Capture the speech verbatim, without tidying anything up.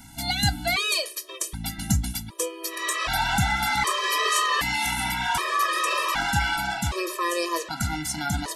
Free Friday has become synonymous